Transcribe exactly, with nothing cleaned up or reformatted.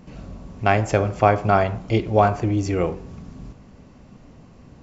nine seven five nine eight one three Zero